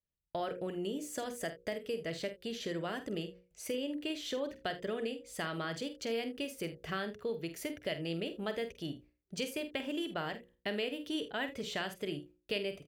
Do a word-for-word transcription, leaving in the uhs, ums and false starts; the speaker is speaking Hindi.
और उन्नीस सौ सत्तर के दशक की शुरुआत में सेन के शोध पत्रों ने सामाजिक चयन के सिद्धांत को विकसित करने में मदद की, जिसे पहली बार अमेरिकी अर्थशास्त्री केनेथ